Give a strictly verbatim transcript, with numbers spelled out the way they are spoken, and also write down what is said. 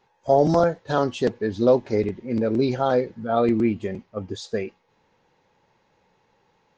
Palmer Township is located in the Lehigh Valley region of the state.